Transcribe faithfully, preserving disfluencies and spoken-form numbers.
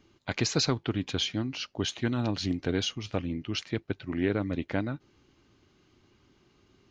Aquestes autoritzacions qüestionen els interessos de la indústria petroliera americana.